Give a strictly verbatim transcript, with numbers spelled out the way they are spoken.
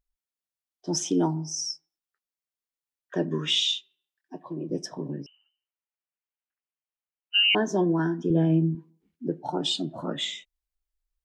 ton silence, ta bouche a promis d'être heureuse. De loin en loin, dit la haine, de proche en proche.